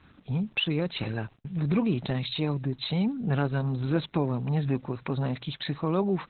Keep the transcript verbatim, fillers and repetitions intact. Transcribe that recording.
i przyjaciela. W drugiej części audycji razem z zespołem niezwykłych poznańskich psychologów